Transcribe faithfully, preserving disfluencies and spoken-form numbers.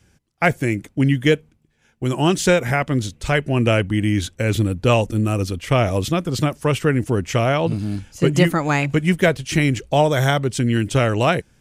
I think when you get when the onset happens type one diabetes as an adult and not as a child, it's not that it's not frustrating for a child. Mm-hmm. It's but a different you, way. But you've got to change all the habits in your entire life.